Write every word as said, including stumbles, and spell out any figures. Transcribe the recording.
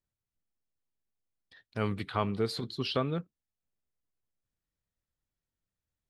Ja, und wie kam das so zustande?